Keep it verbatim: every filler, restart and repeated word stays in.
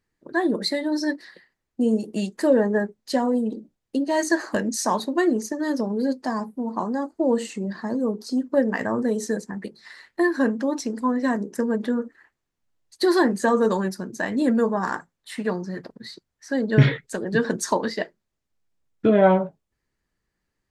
但有些就是你以个人的交易应该是很少，除非你是那种就是大富豪，那或许还有机会买到类似的产品。但很多情况下，你根本就就算你知道这个东西存在，你也没有办法去用这些东西，所以你就整个就很抽象。对啊，